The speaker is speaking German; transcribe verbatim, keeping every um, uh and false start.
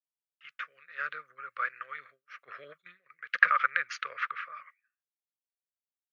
Die Tonerde wurde bei Neuhof gehoben und mit Karren ins Dorf gefahren.